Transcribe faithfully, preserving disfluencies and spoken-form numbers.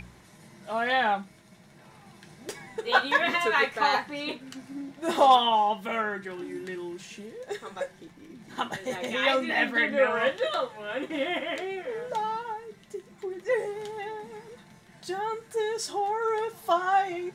Oh yeah. Did you have my coffee? Oh, Virgil, you little shit. I'm about to keep you. He'll never know. The original one. Light within. Junt is horrifying